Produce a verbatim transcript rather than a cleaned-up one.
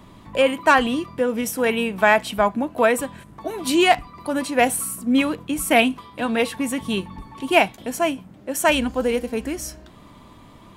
Ele tá ali, pelo visto ele vai ativar alguma coisa. Um dia, quando eu tiver mil e cem, eu mexo com isso aqui. O que, que é? Eu saí. Eu saí, não poderia ter feito isso?